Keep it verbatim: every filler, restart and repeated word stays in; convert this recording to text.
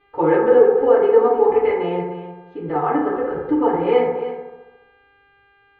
குழம்புல உப்பு அதிகமா போட்டுட்டேனே, இந்த ஆளு வந்து கத்துவாரே.